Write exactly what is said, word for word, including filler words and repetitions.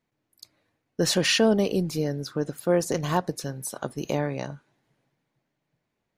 The Shoshone Indians were the first inhabitants of the area.